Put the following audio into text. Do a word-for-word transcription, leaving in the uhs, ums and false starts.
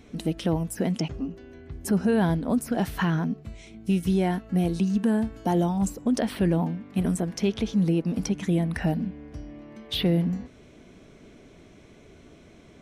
Entwicklung zu entdecken, zu hören und zu erfahren, wie wir mehr Liebe, Balance und Erfüllung in unserem täglichen Leben integrieren können. Schön,